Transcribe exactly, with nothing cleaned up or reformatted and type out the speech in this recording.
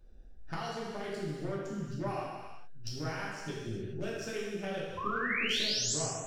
Housing prices were to drop drastically. Let's say we had a twenty percent drop